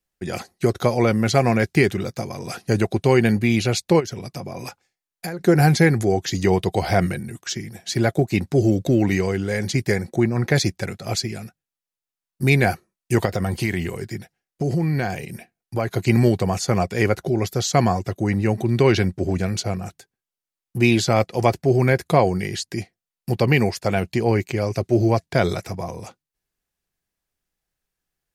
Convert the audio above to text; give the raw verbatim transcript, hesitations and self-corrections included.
jotka olemme sanoneet tietyllä tavalla ja joku toinen viisas toisella tavalla. Älköön hän sen vuoksi joutoko hämmennyksiin, sillä kukin puhuu kuulijoilleen siten, kuin on käsittänyt asian. Minä, joka tämän kirjoitin, puhun näin, vaikkakin muutamat sanat eivät kuulosta samalta kuin jonkun toisen puhujan sanat. Viisaat ovat puhuneet kauniisti, mutta minusta näytti oikealta puhua tällä tavalla.